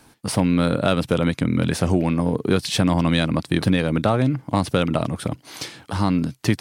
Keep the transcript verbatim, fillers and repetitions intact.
som även spelar mycket med Lisa Horn, och jag känner honom genom att vi turnerar med Darin, och han spelar med Darin också. Han tyckte